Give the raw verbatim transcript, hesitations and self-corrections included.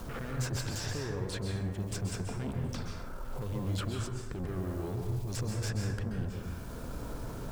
Francis was failed to make Vincent's acquaintance. While he was with the Rule, was of the same opinion.